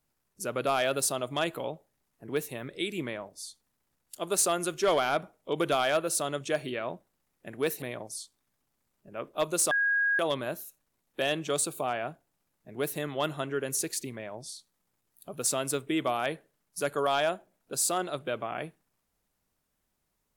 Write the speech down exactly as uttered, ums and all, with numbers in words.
Zebadiah the son of Michael, and with him eighty males. Of the sons of Joab, Obadiah the son of Jehiel, and with him males. And of, of the sons of Shelomith, Ben Josephiah, and with him one hundred and sixty males. Of the sons of Bebai, Zechariah the son of Bebai,